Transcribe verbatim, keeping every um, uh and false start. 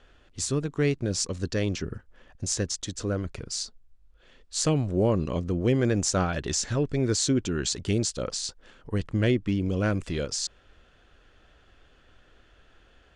He saw the greatness of the danger and said to Telemachus, "Some one of the women inside is helping the suitors against us, or it may be Melanthius."